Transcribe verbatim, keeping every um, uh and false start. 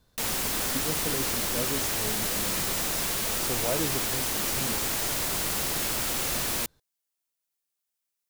The information doesn't stay in the images. So why does the paint continue?